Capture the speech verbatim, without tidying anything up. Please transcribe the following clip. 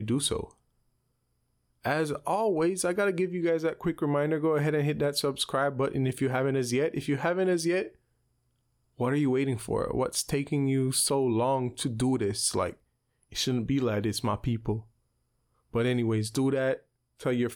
do so. As always, I gotta give you guys that quick reminder. Go ahead and hit that subscribe button if you haven't as yet. If you haven't as yet, what are you waiting for? What's taking you so long to do this? Like, it shouldn't be like this, my people. But anyways, do that. Tell your